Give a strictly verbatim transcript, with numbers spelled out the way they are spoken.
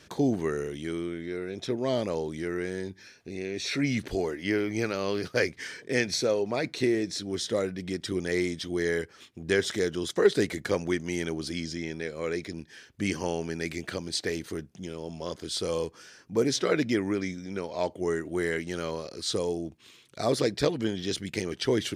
Vancouver, you you're in Toronto, you're in, you're in Shreveport, you you know, like, and so my kids were started to get to an age where their schedules, first they could come with me and it was easy, and they, or they can be home and they can come and stay for, you know, a month or so, but it started to get really, you know, awkward where, you know, so I was like, television just became a choice for